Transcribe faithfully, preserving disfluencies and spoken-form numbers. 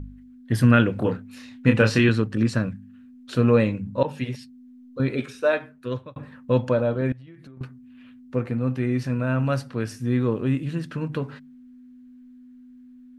Es una locura. Mientras ellos lo utilizan solo en Office, o- exacto, o para ver YouTube, porque no utilizan nada más, pues digo, oye, yo les pregunto,